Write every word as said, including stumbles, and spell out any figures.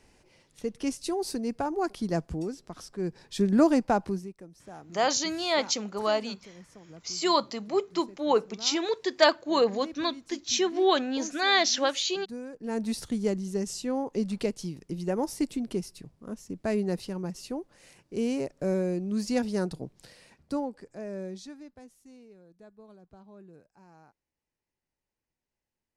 Cette question, ce n'est pas moi qui la pose, parce que je ne l'aurais pas posée comme ça. Даже не о чем говорить. Все, ты будь тупой. Почему ты такой? Вот, ну ты чего? Не знаешь вообще? De l'industrialisation éducative. Évidemment, c'est une question. Hein, c'est pas une affirmation. Et euh, nous y reviendrons. Donc, euh, je vais passer euh, d'abord la parole à